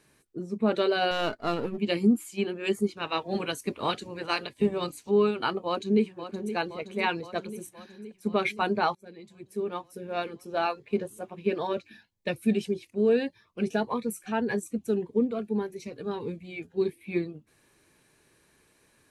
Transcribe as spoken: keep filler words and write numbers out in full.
super dolle äh, irgendwie dahin ziehen und wir wissen nicht mal warum. Oder es gibt Orte, wo wir sagen, da fühlen wir uns wohl und andere Orte nicht und wir können es gar nicht erklären. Und ich glaube, das ist super spannend, da auch seine Intuition auch zu hören und zu sagen, okay, das ist einfach hier ein Ort, da fühle ich mich wohl. Und ich glaube auch, das kann, also es gibt so einen Grundort, wo man sich halt immer irgendwie wohlfühlen